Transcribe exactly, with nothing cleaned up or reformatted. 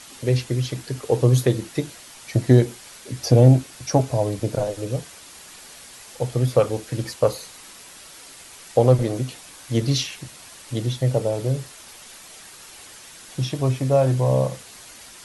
Beş gibi çıktık. Otobüsle gittik. Çünkü tren çok pahalıydı galiba. Otobüs var, bu Flixbus. Ona bindik. Gidiş gidiş ne kadardı? Kişi başı galiba